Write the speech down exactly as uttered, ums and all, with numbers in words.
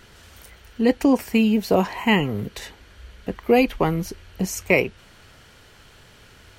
Little thieves are hanged, but great ones escape.